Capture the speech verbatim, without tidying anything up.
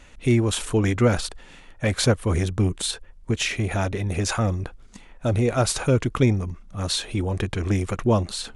He was fully dressed, except for his boots, which he had in his hand, and he asked her to clean them, as he wanted to leave at once.